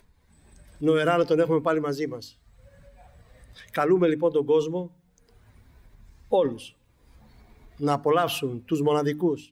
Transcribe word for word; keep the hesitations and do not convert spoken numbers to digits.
νοερά να τον έχουμε πάλι μαζί μας. Καλούμε λοιπόν τον κόσμο, όλους, να απολαύσουν τους μοναδικούς